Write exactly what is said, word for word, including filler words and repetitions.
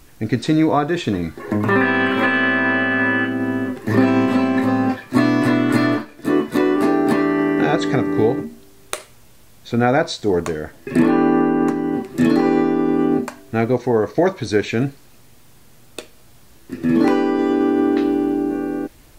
and continue auditioning. That's kind of cool. So now that's stored there. Now go for a fourth position.